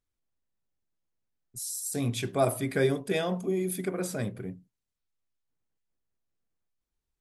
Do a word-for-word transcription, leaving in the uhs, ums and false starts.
Sim, tipo, ah, fica aí um tempo e fica para sempre.